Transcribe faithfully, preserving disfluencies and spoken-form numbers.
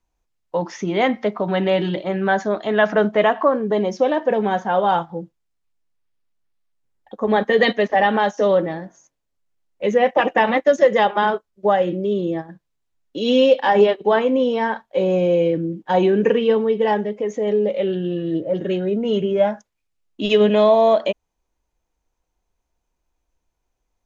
occidente, como en el, en más o- en la frontera con Venezuela, pero más abajo, como antes de empezar Amazonas. Ese departamento se llama Guainía. Y ahí en Guainía eh, hay un río muy grande que es el, el, el río Inírida. Y uno